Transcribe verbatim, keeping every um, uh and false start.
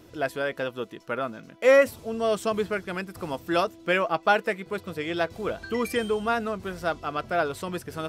la ciudad de Call of Duty, perdónenme. Es un modo zombies prácticamente, es como Flood, pero aparte aquí puedes conseguir la cura. Tú siendo humano empiezas a, a matar a los zombies que son